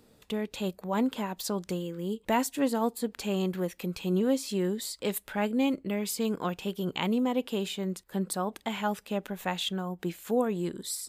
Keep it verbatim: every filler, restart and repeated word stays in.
Take one capsule daily. Best results obtained with continuous use. If pregnant, nursing, or taking any medications, consult a healthcare professional before use.